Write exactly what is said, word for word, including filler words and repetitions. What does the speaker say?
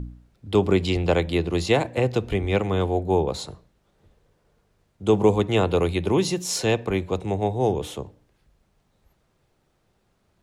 Добрый день, дорогие друзья, это пример моєго голосу. Доброго дня, дорогі друзі, це приклад мого голосу.